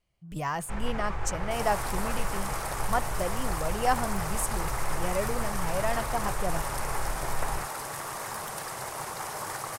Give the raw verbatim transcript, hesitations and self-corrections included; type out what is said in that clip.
ಬ್ಯಾಸ್ಗಿನಾಗ್ ಚೆನ್ನೈದಾಗ್ humidity ಮತ್ ತಲಿ ವಡಿಯ ಹಂಗ್ ಬಿಸ್ಲು ಎರಡೂ ನಂಗ್ ಹೈರಾಣಕ್ಕ ಹಾಕ್ಯಾವ.